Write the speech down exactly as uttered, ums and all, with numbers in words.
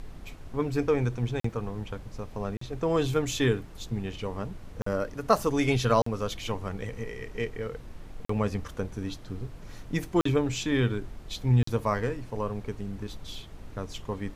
Vamos então, ainda estamos na intro, não vamos já começar a falar isto. Então hoje vamos ser testemunhas de Giovanni, uh, da Taça de Liga em geral, mas acho que Giovanni é, é, é, é, é o mais importante disto tudo. E depois vamos ser testemunhas da vaga e falar um bocadinho destes casos de Covid